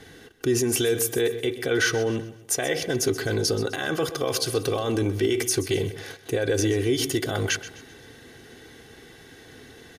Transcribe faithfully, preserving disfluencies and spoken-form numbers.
bis ins letzte Eckerl schon zeichnen zu können, sondern einfach darauf zu vertrauen, den Weg zu gehen, der, der sich richtig angesprochen hat.